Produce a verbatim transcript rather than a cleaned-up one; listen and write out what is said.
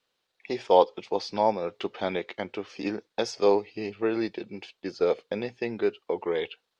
He thought it was normal to panic and to feel as though he really didn't deserve anything good or great.